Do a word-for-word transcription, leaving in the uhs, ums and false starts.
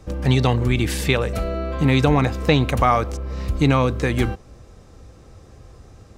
and you don't really feel it. You know, you don't want to think about, you know, the, your